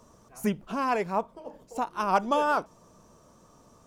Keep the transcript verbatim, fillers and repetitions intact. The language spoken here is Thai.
สิบห้าเลยครับสะอาดมาก